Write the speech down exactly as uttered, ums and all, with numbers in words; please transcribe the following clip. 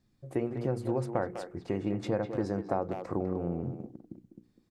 Tendo que as duas partes, porque a gente era apresentado por um,